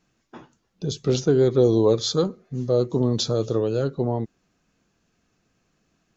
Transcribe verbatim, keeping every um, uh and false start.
Després de graduar-se, va començar a treballar com a empleat.